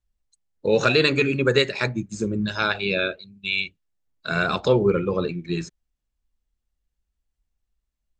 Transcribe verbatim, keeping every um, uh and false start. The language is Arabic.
وخلينا نقول اني بديت احقق جزء منها، هي اني آه، اطور اللغه الانجليزيه.